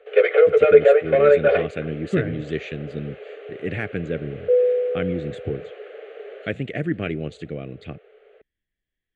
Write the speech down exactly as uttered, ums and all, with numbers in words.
Because I know you said musicians, and it happens everywhere. I'm using sports. I think everybody wants to go out on top.